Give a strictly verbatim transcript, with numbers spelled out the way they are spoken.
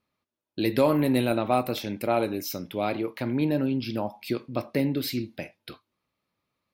Le donne nella navata centrale del santuario camminano in ginocchio battendosi il petto.